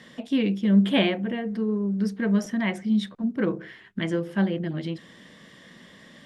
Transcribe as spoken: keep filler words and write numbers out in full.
que, que não quebra do, dos promocionais que a gente comprou. Mas eu falei, não, a gente